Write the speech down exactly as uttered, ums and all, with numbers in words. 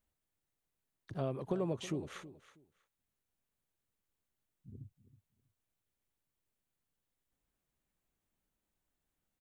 آه كله مكشوف.